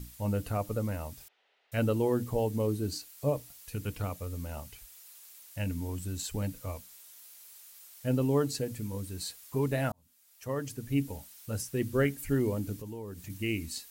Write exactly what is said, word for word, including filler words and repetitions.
on the top of the mount. And the Lord called Moses up to the top of the mount. And Moses went up. And the Lord said to Moses, Go down, charge the people, lest they break through unto the Lord to gaze